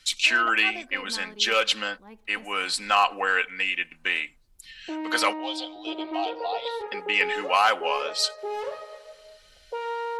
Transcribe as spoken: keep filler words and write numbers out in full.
security. It was in judgment. It was not where it needed to be, because I wasn't living my life and being who I was.